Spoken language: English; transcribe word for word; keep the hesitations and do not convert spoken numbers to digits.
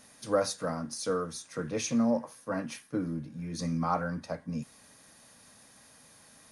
This restaurant serves traditional French food using modern techniques.